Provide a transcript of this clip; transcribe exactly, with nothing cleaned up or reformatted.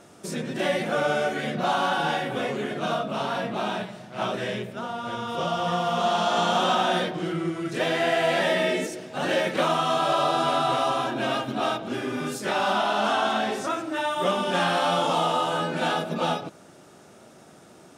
In the day hurry by, wavering by, by, by, how they fly, blue days, how they're gone, nothing but blue skies, from now, from now on, nothing but